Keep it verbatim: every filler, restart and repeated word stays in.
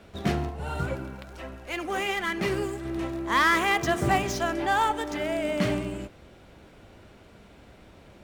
And when I knew I had to face another day,